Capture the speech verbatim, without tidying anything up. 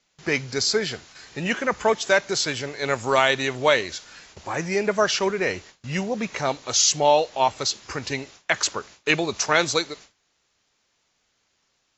big decision. And you can approach that decision in a variety of ways. By the end of our show today, you will become a small office printing expert, able to translate the